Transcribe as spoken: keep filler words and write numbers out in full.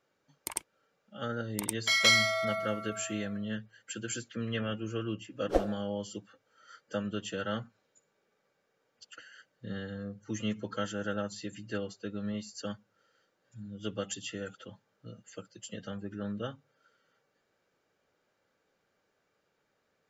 ale jest tam naprawdę przyjemnie. Przede wszystkim nie ma dużo ludzi, bardzo mało osób tam dociera. Później pokażę relację wideo z tego miejsca. Zobaczycie, jak to faktycznie tam wygląda.